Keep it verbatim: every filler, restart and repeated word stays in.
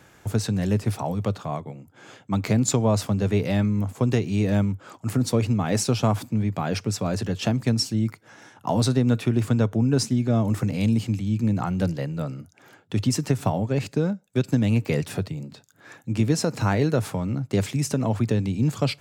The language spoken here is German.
professionelle T V-Übertragung. Man kennt sowas von der W M, von der E M und von solchen Meisterschaften wie beispielsweise der Champions League, außerdem natürlich von der Bundesliga und von ähnlichen Ligen in anderen Ländern. Durch diese T V-Rechte wird eine Menge Geld verdient. Ein gewisser Teil davon, der fließt dann auch wieder in die Infrastruktur